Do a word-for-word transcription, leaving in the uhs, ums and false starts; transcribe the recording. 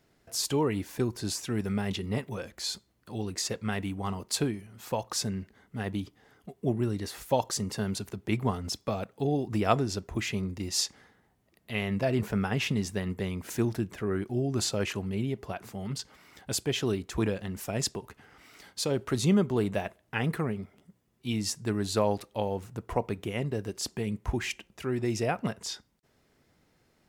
That story filters through the major networks, all except maybe one or two, Fox and maybe, well, really just Fox in terms of the big ones, but all the others are pushing this, and that information is then being filtered through all the social media platforms, especially Twitter and Facebook. So presumably that anchoring is the result of the propaganda that's being pushed through these outlets.